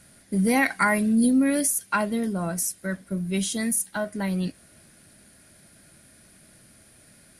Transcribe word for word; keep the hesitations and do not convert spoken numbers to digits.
There are numerous other laws or provisions outlining